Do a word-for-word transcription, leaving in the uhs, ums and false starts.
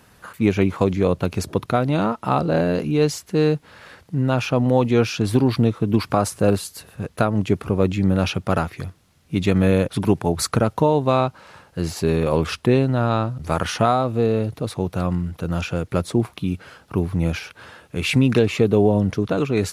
jeżeli chodzi o takie spotkania, ale jest nasza młodzież z różnych duszpasterstw, tam gdzie prowadzimy nasze parafie. Jedziemy z grupą z Krakowa, z Olsztyna, Warszawy, to są tam te nasze placówki, również Śmigel się dołączył, także jest